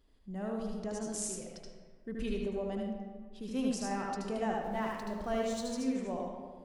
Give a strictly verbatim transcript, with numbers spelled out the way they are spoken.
No, he doesn't see it, repeated the woman. He thinks I ought to get up and act in the place as usual.